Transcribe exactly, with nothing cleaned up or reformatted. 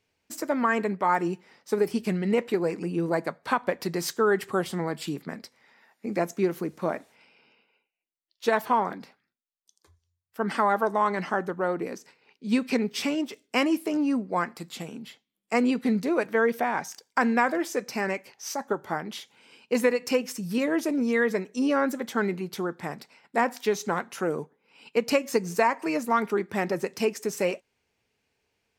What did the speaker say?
to the mind and body so that he can manipulate you like a puppet to discourage personal achievement. I think that's beautifully put. Jeff Holland, from However Long and Hard the Road Is, you can change anything you want to change, and you can do it very fast. Another satanic sucker punch is that it takes years and years and eons of eternity to repent. That's just not true. It takes exactly as long to repent as it takes to say,